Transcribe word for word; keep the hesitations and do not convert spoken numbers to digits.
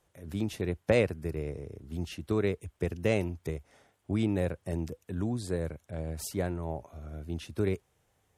vincere e perdere, vincitore e perdente, winner and loser, eh, siano eh, vincitore